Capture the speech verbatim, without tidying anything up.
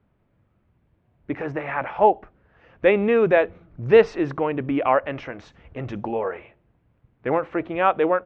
because they had hope. They knew that this is going to be our entrance into glory. They weren't freaking out. They weren't